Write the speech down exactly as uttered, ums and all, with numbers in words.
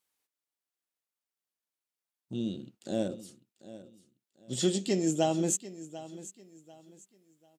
Hımm, evet. Bu çocukken izlenmesi